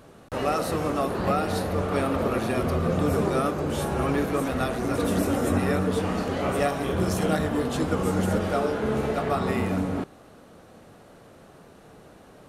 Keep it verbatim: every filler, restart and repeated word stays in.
Olá, sou Ronaldo Bastos, estou apoiando o projeto do Túlio Campos, é um livro de homenagem aos artistas mineiros e a renda será revertida pelo Hospital da Baleia.